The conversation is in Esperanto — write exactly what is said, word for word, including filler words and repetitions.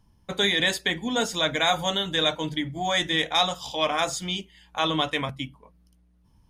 Partoj respegulas la gravon de la kontribuoj de Al-Ĥorazmi al matematiko.